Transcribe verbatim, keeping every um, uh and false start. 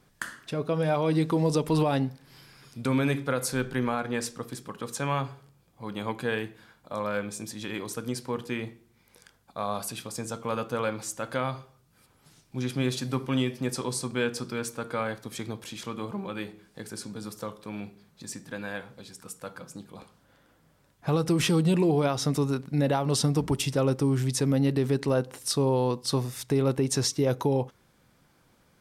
Čau Kami, ahoj, děkuji moc za pozvání. Dominik pracuje primárně s profi sportovcema, hodně hokej, ale myslím si, že i ostatní sporty. A jsi vlastně zakladatelem Staka. Můžeš mi ještě doplnit něco o sobě, co to je Staka, jak to všechno přišlo dohromady, jak jsi vůbec dostal k tomu, že jsi trenér a že ta Staka vznikla? Hele, to už je hodně dlouho, já jsem to, nedávno jsem to počítal, ale to už víceméně devět let, co, co v téhletej cestě jako